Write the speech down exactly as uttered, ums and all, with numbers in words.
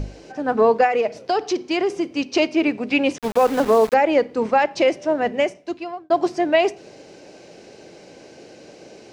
на България. сто четиридесет и четири години свободна България, това честваме днес. Тук има много семейства.